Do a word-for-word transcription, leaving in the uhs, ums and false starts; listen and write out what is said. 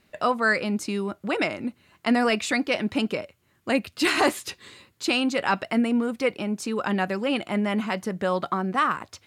over into women. And they're like, shrink it and pink it. Like, just change it up. And they moved it into another lane and then had to build on that.